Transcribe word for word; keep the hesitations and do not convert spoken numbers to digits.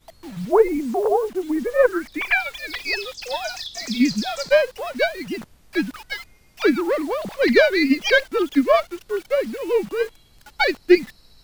way more than we've ever seen in the forest. He's not a bad one. I get it's a red wolf. I got it. He checked those two boxes for a second. I think